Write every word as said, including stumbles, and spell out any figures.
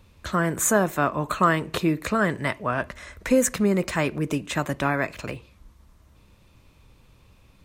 Client-server or client-queue-client network, peers communicate with each other directly.